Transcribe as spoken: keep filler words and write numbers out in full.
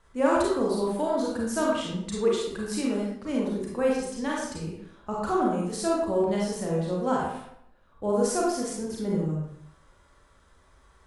The articles or forms of consumption to which the consumer clings with the greatest tenacity are commonly the so-called necessaries of life, or the subsistence minimum.